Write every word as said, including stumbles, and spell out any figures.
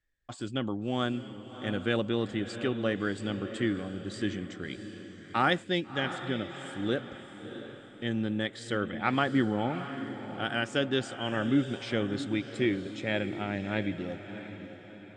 Cost is number one, and availability of skilled labor is number two on the decision tree. I think that's going to flip in the next survey. I might be wrong. I, I said this on our movement show this week too, that Chad and I and Ivy did.